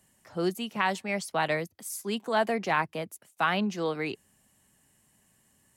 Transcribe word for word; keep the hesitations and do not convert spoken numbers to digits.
cozy cashmere sweaters, sleek leather jackets, fine jewelry,